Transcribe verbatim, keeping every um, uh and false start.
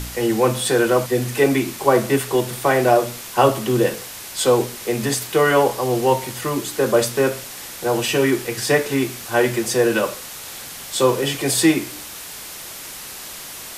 and you want to set it up, then it can be quite difficult to find out how to do that. So in this tutorial I will walk you through step by step, and I will show you exactly how you can set it up. So as you can see,